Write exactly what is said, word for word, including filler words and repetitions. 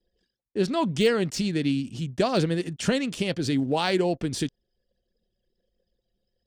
there's no guarantee that he he does. I mean, training camp is a wide open situation.